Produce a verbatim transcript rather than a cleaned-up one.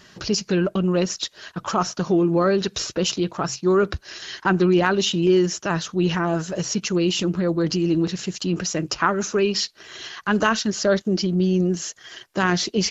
political unrest across the whole world, especially across Europe. And the reality is that we have a situation where we're dealing with a fifteen percent tariff rate. And that uncertainty means that it